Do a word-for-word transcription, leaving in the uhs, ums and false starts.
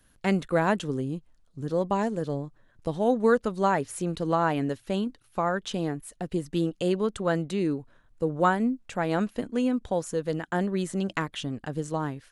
And gradually, little by little, the whole worth of life seemed to lie in the faint, far chance of his being able to undo the one triumphantly impulsive and unreasoning action of his life.